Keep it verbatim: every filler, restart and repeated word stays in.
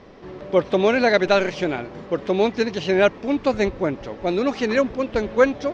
Puerto Montt es la capital regional. Puerto Montt tiene que generar puntos de encuentro. Cuando uno genera un punto de encuentro,